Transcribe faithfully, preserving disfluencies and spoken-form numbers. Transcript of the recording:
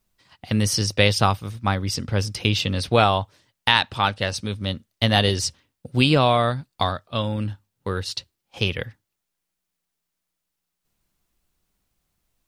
and this is based off of my recent presentation as well at Podcast Movement, and that is, we are our own worst hater.